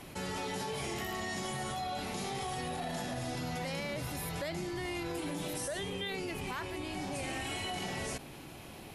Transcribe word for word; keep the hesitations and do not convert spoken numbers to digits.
There's spending, spending is happening here.